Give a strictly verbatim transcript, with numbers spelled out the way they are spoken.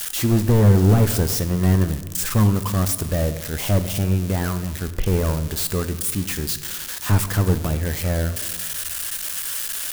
She was there, lifeless and inanimate, thrown across the bed, her head hanging down and her pale and distorted features half covered by her hair.